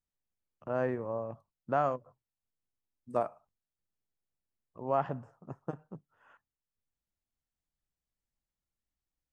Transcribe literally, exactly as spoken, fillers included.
ايوه اه لا. لا واحد.